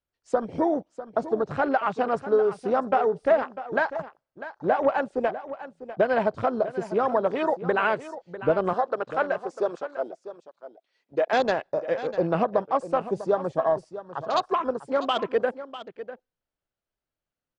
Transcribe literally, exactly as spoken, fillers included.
سامحوه، اصله متخلق عشان اصل الصيام بقى وبتاع. لا لا والف لا، ده انا لا هتخلق في صيام ولا غيره، بالعكس ده انا النهارده متخلق في الصيام مش هتخلق، ده انا النهارده مقصر في الصيام مش هقصر عشان اطلع من الصيام بعد كده